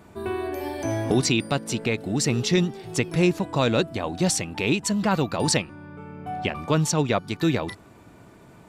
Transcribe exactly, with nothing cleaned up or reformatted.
好似不折嘅古勝村，直披覆蓋率由一成幾增加到九成，人均收入亦都由